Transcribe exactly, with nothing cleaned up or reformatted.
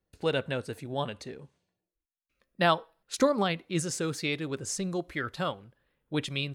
split up notes if you wanted to. Now, Stormlight is associated with a single pure tone, which means